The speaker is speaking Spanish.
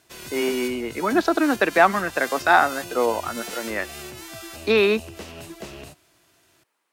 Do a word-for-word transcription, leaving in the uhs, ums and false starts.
Y, y bueno, nosotros nos terpeamos nuestra cosa a nuestro, a nuestro nivel. Y